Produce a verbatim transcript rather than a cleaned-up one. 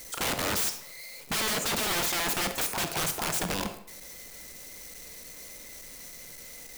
Downloads and donations make this podcast possible.